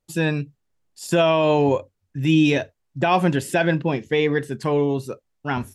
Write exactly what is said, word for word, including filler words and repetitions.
So the Dolphins are seven point favorites. The total's around